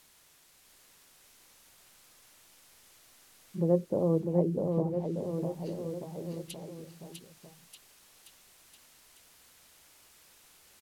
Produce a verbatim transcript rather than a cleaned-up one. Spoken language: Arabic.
بجد اه دي حقيقة فعلا، حقيقة حقيقة.